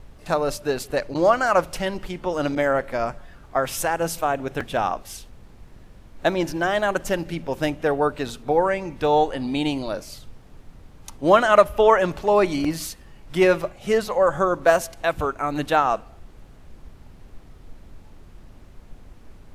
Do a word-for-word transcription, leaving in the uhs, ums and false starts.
tell us this, that one out of ten people in America are satisfied with their jobs. That means nine out of ten people think their work is boring, dull, and meaningless. One out of four employees give his or her best effort on the job.